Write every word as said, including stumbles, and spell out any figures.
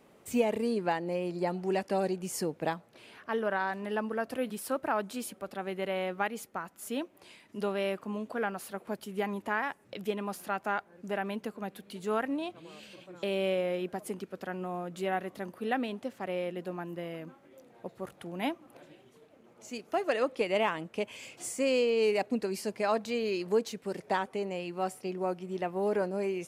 Si arriva negli ambulatori di sopra? Allora, nell'ambulatorio di sopra oggi si potrà vedere vari spazi dove comunque la nostra quotidianità viene mostrata veramente come tutti i giorni e i pazienti potranno girare tranquillamente e fare le domande opportune. Sì, poi volevo chiedere anche se, appunto, visto che oggi voi ci portate nei vostri luoghi di lavoro, noi